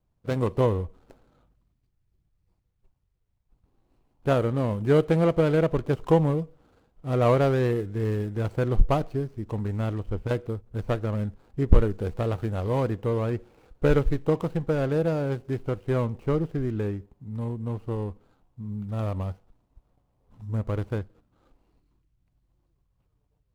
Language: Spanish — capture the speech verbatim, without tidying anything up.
Tengo todo. Claro, no. Yo tengo la pedalera porque es cómodo a la hora de, de- de hacer los patches y combinar los efectos, exactamente. Y por ahí está el afinador y todo ahí. Pero si toco sin pedalera es distorsión, chorus y delay. No, no uso mm, nada más. Me parece.